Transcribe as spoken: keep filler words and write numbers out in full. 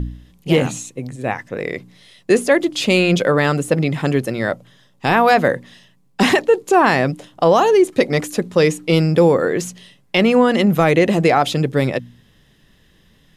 Yeah. Yes, exactly. This started to change around the seventeen hundreds in Europe. However, at the time, a lot of these picnics took place indoors. Anyone invited had the option to bring a